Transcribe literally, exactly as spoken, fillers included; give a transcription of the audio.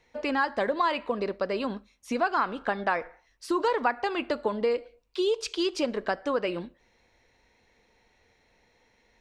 தினால் தடுமாறிக் கொண்டிருப்பதையும் சிவகாமி கண்டாள். சுகர் வட்டமிட்டு கொண்டு கீச் கீச் என்று கத்துவதையும்